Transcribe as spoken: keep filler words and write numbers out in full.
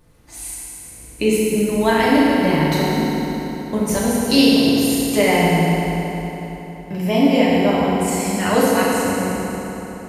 ist nur eine Bewertung unseres Egos. Denn wenn wir über uns hinauswachsen